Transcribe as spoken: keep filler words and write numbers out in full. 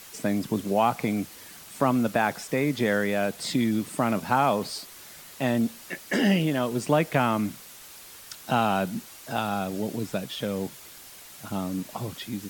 things was walking from the backstage area to front of house, and you know, it was like um uh uh what was that show? Um, oh, geez,